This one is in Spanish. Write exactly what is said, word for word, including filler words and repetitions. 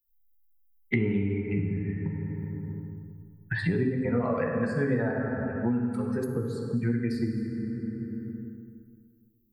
Y pues yo diría que no, a ver, no se veía ningún, entonces pues yo creo que sí.